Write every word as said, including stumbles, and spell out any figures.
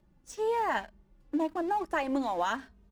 เชี่ยแม็กมันนอกใจมึงเหรอวะ